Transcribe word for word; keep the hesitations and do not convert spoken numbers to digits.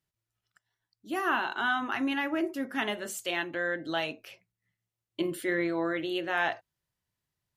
Yeah, um, I mean, I went through kind of the standard like inferiority that